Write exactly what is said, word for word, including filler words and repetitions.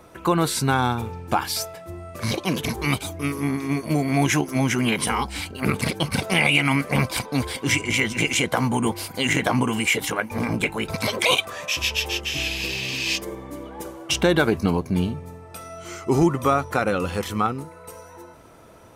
Konosná past. Můžu, můžu něco? Jenom, že, že, že, tam budu, že tam budu vyšetřovat. Děkuji. Čte David Novotný. Hudba Karel Heřman.